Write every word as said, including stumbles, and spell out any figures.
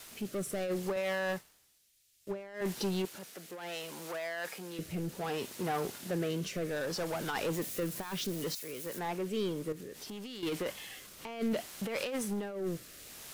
people say, where where do you put the blame? Where can you pinpoint, you know, the main triggers or whatnot? Is it the fashion industry? Is it magazines? Is it T V? Is it... And there is no